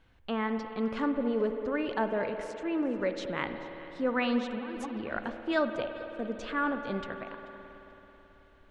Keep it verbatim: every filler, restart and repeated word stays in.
And, in company with three other extremely rich men, he arranged once a year a field day for the town of Intervale.